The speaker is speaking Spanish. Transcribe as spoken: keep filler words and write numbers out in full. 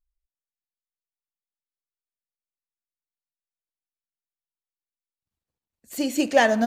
Sí, sí, claro, no